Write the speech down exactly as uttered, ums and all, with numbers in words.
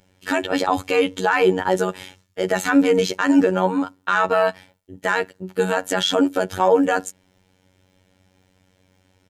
Ihr könnt euch auch Geld leihen. Also das haben wir nicht angenommen, aber da gehört ja schon Vertrauen dazu.